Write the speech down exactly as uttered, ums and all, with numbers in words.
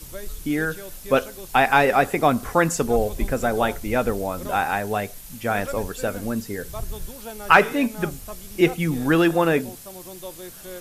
here, but I, I, I think on principle, because I like the other one, I, I like Giants over seven wins here. I think the if you really want to